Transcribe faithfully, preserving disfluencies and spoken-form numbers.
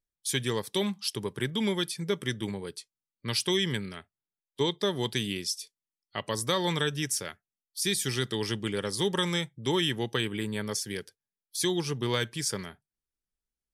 Все дело в том, чтобы придумывать да придумывать. Но что именно? То-то вот и есть. Опоздал он родиться. Все сюжеты уже были разобраны до его появления на свет. Все уже было описано.